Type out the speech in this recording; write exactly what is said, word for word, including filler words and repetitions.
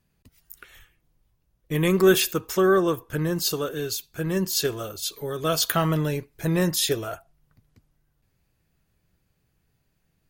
In English, the plural of peninsula is peninsulas, or less commonly, peninsula.